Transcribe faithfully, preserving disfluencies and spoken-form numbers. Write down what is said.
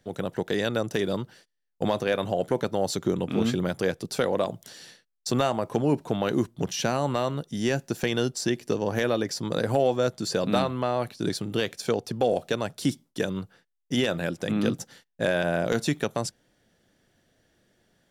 och kunna plocka igen den tiden. Om man inte redan har plockat några sekunder på mm. kilometer ett och två där. Så när man kommer upp kommer man upp mot kärnan. Jättefin utsikt över hela liksom, havet. Du ser mm. Danmark. Du liksom direkt får tillbaka den här kicken igen helt enkelt. Mm. Eh, och jag tycker att man ska